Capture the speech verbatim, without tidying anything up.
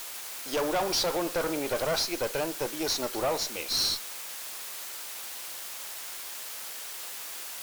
Hi haurà un segon termini de gràcia de trenta dies naturals més.